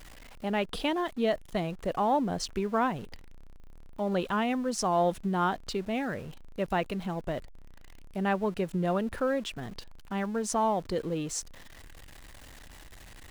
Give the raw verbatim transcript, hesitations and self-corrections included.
and I cannot yet think that all must be right. Only I am resolved not to marry, if I can help it, and I will give no encouragement. I am resolved, at least,